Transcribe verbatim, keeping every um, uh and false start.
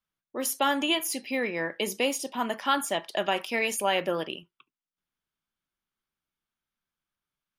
Respondeat superior is based upon the concept of vicarious liability.